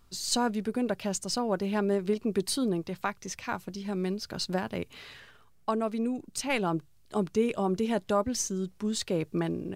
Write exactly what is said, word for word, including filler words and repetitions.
så er vi begyndt at kaste os over det her med, hvilken betydning det faktisk har for de her menneskers hverdag. Og når vi nu taler om, om det, og om det her dobbeltsidede budskab, man,